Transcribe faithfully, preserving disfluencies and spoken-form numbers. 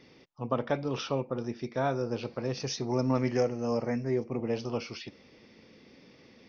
El mercat del sòl per edificar ha de desaparèixer si volem la millora de la renda i el progrés de la societat.